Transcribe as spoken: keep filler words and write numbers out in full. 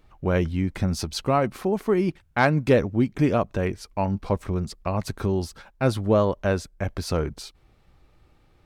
where you can subscribe for free and get weekly updates on Podfluence articles as well as episodes.